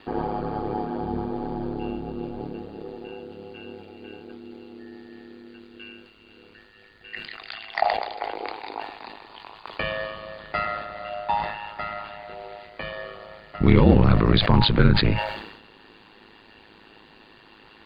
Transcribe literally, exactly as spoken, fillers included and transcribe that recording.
We all have a responsibility.